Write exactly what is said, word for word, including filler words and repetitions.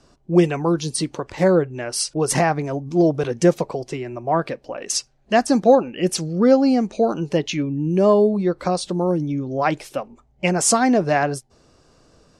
when emergency preparedness was having a little bit of difficulty in the marketplace. That's important. It's really important that you know your customer and you like them. And a sign of that is